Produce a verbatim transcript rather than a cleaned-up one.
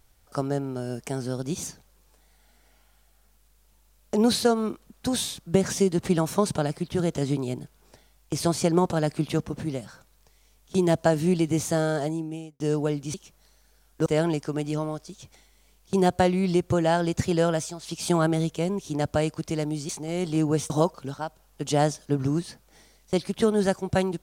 quand même quinze heures dix. Nous sommes tous bercés depuis l'enfance par la culture états-unienne, essentiellement par la culture populaire. Qui n'a pas vu les dessins animés de Walt Disney, le western, les comédies romantiques? Qui n'a pas lu les polars, les thrillers, la science-fiction américaine? Qui n'a pas écouté la musique Disney, les west rock, le rap, le jazz, le blues? Cette culture nous accompagne